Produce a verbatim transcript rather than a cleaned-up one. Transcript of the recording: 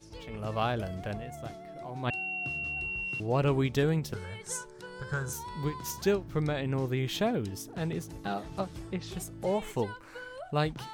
watching Love Island, and it's like, oh my, what are we doing to this? Because we're still promoting all these shows, and it's uh, uh, it's just awful. Like,